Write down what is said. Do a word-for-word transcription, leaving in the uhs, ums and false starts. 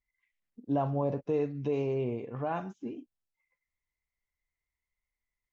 La muerte de Ramsey